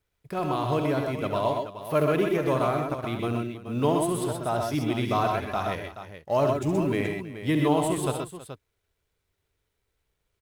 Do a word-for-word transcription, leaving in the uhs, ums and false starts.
کا ماحولیاتی دباؤ فروری کے دوران تقریباً نو سو ستاسی ملی بار رہتا ہے اور جون میں یہ نو سو